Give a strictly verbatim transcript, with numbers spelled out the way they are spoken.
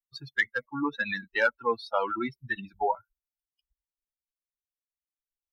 espectáculos en el Teatro São Luís de Lisboa.